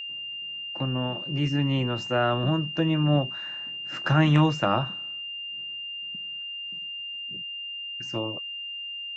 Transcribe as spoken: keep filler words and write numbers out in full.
このディズニーのさ、もう本当にもう不寛容さ。そう。